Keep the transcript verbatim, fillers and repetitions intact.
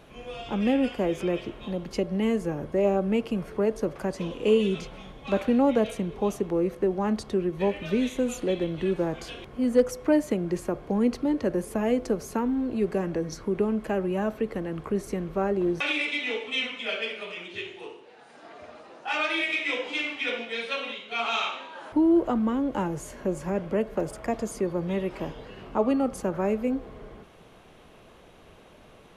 America is like Nebuchadnezzar. They are making threats of cutting aid, but we know that's impossible. If they want to revoke visas, let them do that. He's expressing disappointment at the sight of some Ugandans who don't carry African and Christian values. Who among us has had breakfast courtesy of America? Are we not surviving?